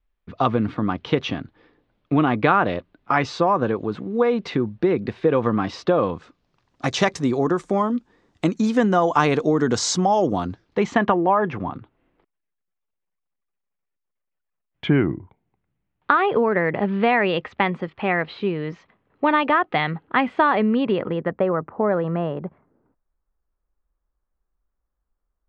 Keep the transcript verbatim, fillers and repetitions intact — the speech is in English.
oven for my kitchen. When I got it, I saw that it was way too big to fit over my stove. I checked the order form, and even though I had ordered a small one, they sent a large one. Two. I ordered a very expensive pair of shoes. When I got them, I saw immediately that they were poorly made.